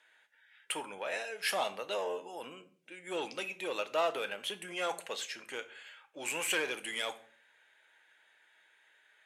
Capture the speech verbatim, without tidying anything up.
turnuvaya. Şu anda da onun yolunda gidiyorlar. Daha da önemlisi Dünya Kupası. Çünkü uzun süredir Dünya